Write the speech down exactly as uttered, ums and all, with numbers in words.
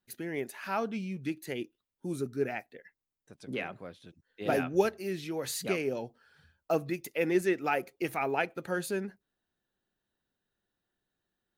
experience, how do you dictate who's a good actor? That's a great yeah. question. Yeah. Like, what is your scale yep. of dict? And is it like, if I like the person,